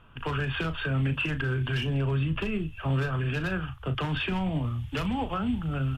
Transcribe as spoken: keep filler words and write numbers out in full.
Le professeur, c'est un métier de, de générosité envers les élèves, d'attention, d'amour, hein.